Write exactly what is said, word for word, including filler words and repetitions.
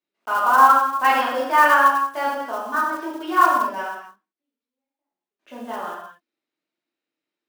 宝宝，快点回家啦，再不走妈妈就不要你了。正在玩。